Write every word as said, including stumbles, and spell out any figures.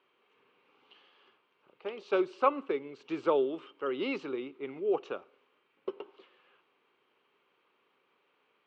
Okay, so some things dissolve very easily in water.